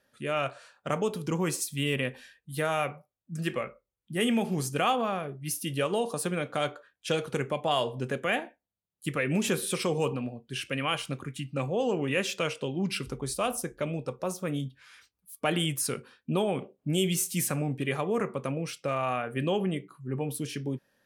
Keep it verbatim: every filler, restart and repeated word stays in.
Я работаю в другой сфере, я, типа, я не могу здраво вести диалог, особенно как человек, который попал в ДТП, типа, ему сейчас все что угодно могут, ты же понимаешь, накрутить на голову. Я считаю, что лучше в такой ситуации кому-то позвонить в полицию, но не вести самому переговоры, потому что виновник в любом случае будет